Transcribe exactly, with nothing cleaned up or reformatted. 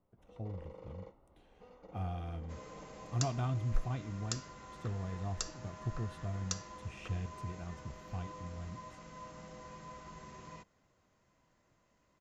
hold of them. Um, I'm not down to my fighting weight, still a ways off. I've got a couple of stone to shed to get down to my fighting weight.